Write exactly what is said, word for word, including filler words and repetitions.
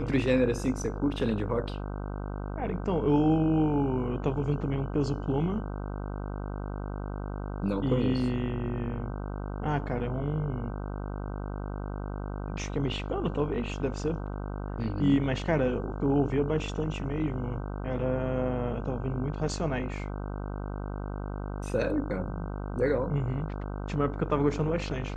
outro gênero assim que você curte, além de rock? Cara, então, eu, eu tava ouvindo também um Peso Pluma. Não conheço. E... Ah, cara, é um... Acho que é mexicano, talvez, deve ser. Uhum. E, mas, cara, o que eu ouvia bastante mesmo era... Eu tava ouvindo muito Racionais. Sério, cara? Legal. Uhum. Tinha uma época que eu tava gostando bastante.